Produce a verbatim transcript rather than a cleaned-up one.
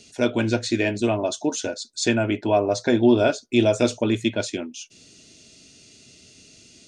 Freqüents accidents durant les curses, sent habitual les caigudes i les desqualificacions.